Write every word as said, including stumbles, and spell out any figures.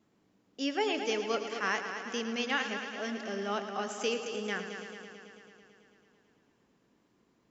Even if they work hard, they may not have earned a lot or saved enough.